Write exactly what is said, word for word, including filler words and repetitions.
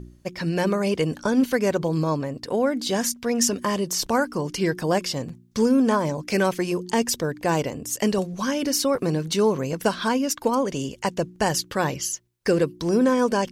that commemorate an unforgettable moment or just bring some added sparkle to your collection, Blue Nile can offer you expert guidance and a wide assortment of jewelry of the highest quality at the best price. Go to Blue Nile dot